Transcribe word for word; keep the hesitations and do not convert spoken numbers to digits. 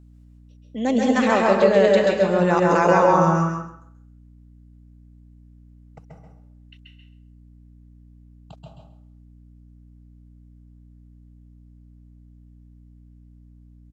那你现在还有跟这个这个朋友聊来往吗？